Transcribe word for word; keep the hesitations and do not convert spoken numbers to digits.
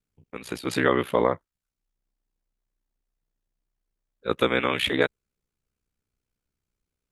Eu não sei se você já ouviu falar. Eu também não cheguei. a-